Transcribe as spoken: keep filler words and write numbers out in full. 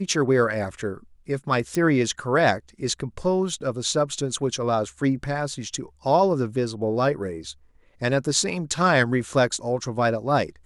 creature we are after, if my theory is correct, is composed of a substance which allows free passage to all of the visible light rays, and at the same time reflects ultraviolet light.